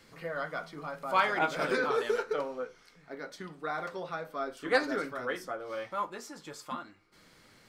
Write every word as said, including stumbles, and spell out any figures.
care. I got two high fives. Fire at each other. Oh, damn it. Stole it. I got two radical high fives. You guys are doing friends. Great, by the way. Well, this is just fun.